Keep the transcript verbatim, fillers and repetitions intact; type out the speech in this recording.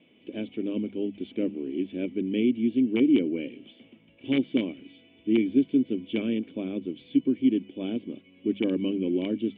Astronomical discoveries have been made using radio waves. Pulsars, the existence of giant clouds of superheated plasma, which are among the largest